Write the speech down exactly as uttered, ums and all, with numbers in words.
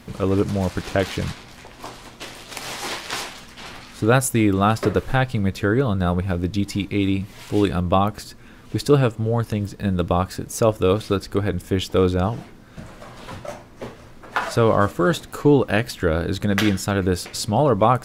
a little bit more protection. So that's the last of the packing material, and now we have the G T eighty fully unboxed. We still have more things in the box itself though, so let's go ahead and fish those out. So our first cool extra is going to be inside of this smaller box